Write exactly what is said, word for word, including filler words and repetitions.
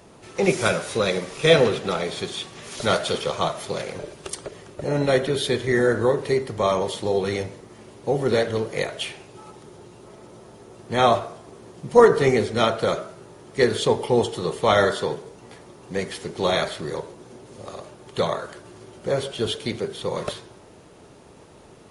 Any kind of flame. Candle is nice. It's not such a hot flame. And I just sit here and rotate the bottle slowly and over that little edge. Now, the important thing is not to get it so close to the fire so it makes the glass real uh, dark. Best just keep it so it's